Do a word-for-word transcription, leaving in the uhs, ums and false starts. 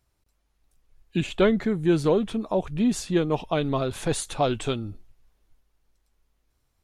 Ich denke, wir sollten auch dies hier noch einmal festhalten.